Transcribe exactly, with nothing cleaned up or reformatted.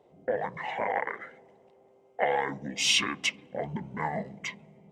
on high. I will sit on the mount